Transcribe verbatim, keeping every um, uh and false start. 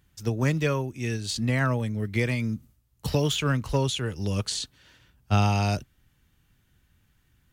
The window is narrowing. We're getting closer and closer, it looks. Uh,